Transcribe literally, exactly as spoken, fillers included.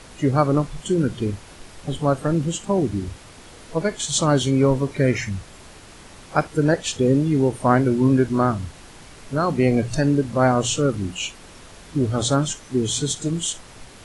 you have an opportunity, as my friend has told you, of exercising your vocation. At the next inn you will find a wounded man, now being attended by our servants, who has asked the assistance